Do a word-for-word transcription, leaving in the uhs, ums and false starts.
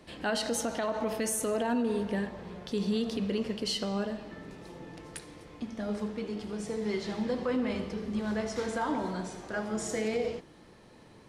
Eu acho que eu sou aquela professora amiga, que ri, que brinca, que chora. Então eu vou pedir que você veja um depoimento de uma das suas alunas, para você